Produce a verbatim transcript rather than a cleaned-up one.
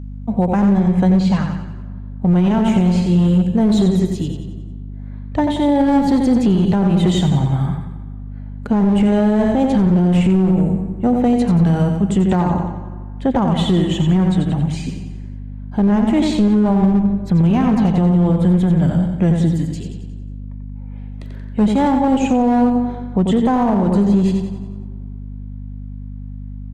伙伴们分享，我们要学习认识自己，但是认识自己到底是什么呢？感觉非常的虚无，又非常的不知道这到底是什么样子的东西，很难去形容怎么样才叫做真正的认识自己。有些人会说，我知道我自己